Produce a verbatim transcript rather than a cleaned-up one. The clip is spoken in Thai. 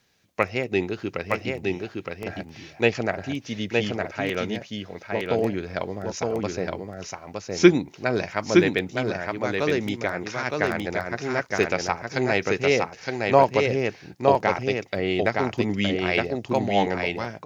ประเทศหนึ่งก็คือประเทศประเทศหนึ่งก็คือประเทศอินเดียในขณะที่ จี ดี พี ของไทยเรานี่ พี ของไทยเราโตอยู่แถวประมาณ สามเปอร์เซ็นต์ ประมาณ สามเปอร์เซ็นต์ ซึ่งนั่นแหละครับมันเลยเป็นที่มาที่ว่าก็เลยมีการคาดการณ์กันนะทั้งนักเศรษฐศาสตร์ข้างในประเทศข้างในนอกประเทศนอกประเทศไอ้นักลงทุน วี ไอ ก็มองกันว่า